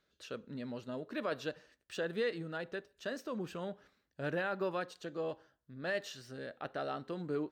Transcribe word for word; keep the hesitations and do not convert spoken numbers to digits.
Nie można ukrywać, że w przerwie United często muszą reagować, czego mecz z Atalantą był